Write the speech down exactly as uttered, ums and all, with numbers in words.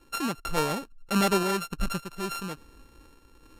of toil, in other words, the participation of